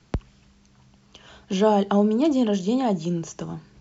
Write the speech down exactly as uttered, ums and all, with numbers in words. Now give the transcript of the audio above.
жаль а у меня день рождения одиннадцатого